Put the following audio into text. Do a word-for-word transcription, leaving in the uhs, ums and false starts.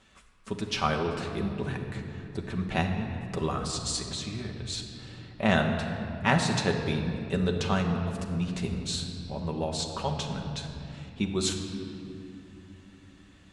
For the child in black, the companion of the last six years, and as it had been in the time of the meetings on the lost continent, he was